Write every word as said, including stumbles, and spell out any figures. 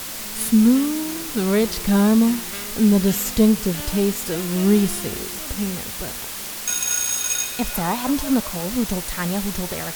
Smooth, rich caramel and the distinctive taste of Reese's peanut butter. If Sarah hadn't told Nicole, who told Tanya, who told Erica,